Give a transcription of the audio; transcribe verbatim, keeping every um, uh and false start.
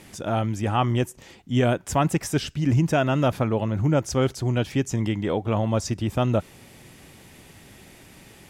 Ähm, sie haben jetzt ihr zwanzigstes Spiel hintereinander verloren mit hundertzwölf zu hundertvierzehn gegen die Oklahoma City Thunder.